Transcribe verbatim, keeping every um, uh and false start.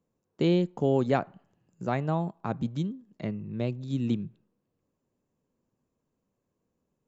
Tay Koh Yat Zainal Abidin and Maggie Lim